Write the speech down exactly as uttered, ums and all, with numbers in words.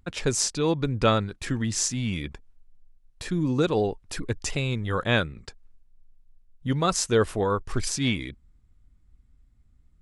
Much has still been done to recede, too little to attain your end. You must therefore proceed.